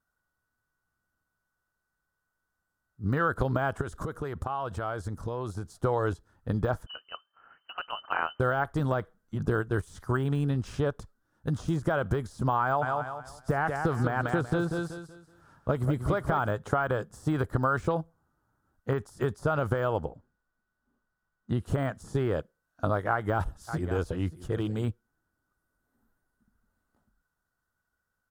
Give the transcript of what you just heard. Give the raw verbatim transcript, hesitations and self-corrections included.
Miracle Mattress quickly apologized and closed its doors indefinitely. They're acting like they're they're screaming and shit, and she's got a big smile. Stacks, Stacks of mattresses. mattresses. Like if like you click you on it, try to see the commercial. It's it's unavailable. You can't see it. I'm like, I gotta see I gotta this. Are you kidding me?